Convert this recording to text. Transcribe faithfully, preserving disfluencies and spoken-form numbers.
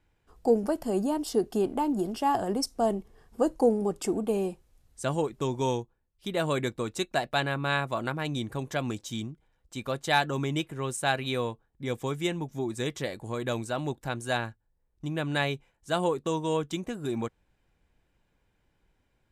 Cùng với thời gian sự kiện đang diễn ra ở Lisbon với cùng một chủ đề. Giáo hội Togo, khi đại hội được tổ chức tại Panama vào năm hai nghìn không trăm mười chín, chỉ có cha Dominic Rosario, điều phối viên mục vụ giới trẻ của Hội đồng Giám mục tham gia. Nhưng năm nay, Giáo hội Togo chính thức gửi một